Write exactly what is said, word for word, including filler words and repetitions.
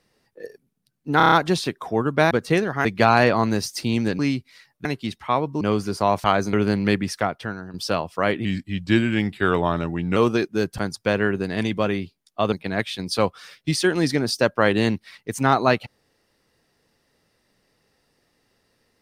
not just a quarterback, but Taylor Heinicke, the guy on this team that really, Heinicke's probably knows this offense better than maybe Scott Turner himself, right? He he did it in Carolina. We know that the defense better than anybody other connection. So he certainly is going to step right in. It's not like